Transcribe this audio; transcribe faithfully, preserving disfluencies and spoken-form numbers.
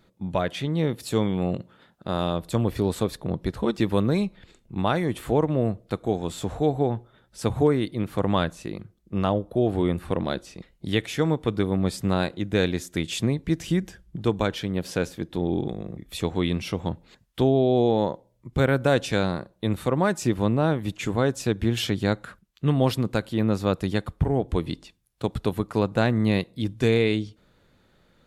баченні, в цьому, в цьому філософському підході вони мають форму такого сухого, сухої інформації, наукової інформації. Якщо ми подивимось на ідеалістичний підхід до бачення Всесвіту і всього іншого, то передача інформації, вона відчувається більше як, ну можна так її назвати, як проповідь. Тобто викладання ідей,